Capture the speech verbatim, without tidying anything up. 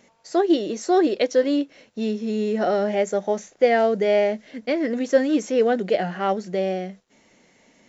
so he so he actually he he uh has a hostel there then recently he say he want to get a house there